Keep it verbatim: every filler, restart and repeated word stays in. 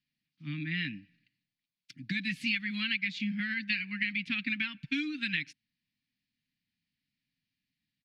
Amen. Good to see everyone. I guess you heard that we're going to be talking about poo the next